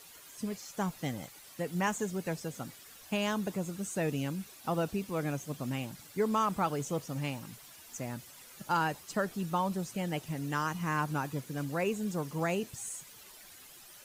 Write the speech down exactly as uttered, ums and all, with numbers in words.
too much stuff in it that messes with their system. Ham because of the sodium, although people are going to slip them ham. Your mom probably slips them ham, Sam. Uh, turkey bones or skin they cannot have, not good for them. Raisins or grapes,